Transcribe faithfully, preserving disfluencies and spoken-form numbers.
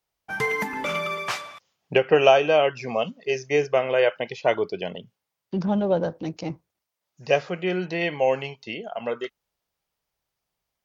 Doctor লাইলা Arjuman, SBS বাংলায় আপনাকে স্বাগত জানাই। ধন্যবাদ আপনাকে। ড্যাফোডিল ডে মর্নিং টি আমরা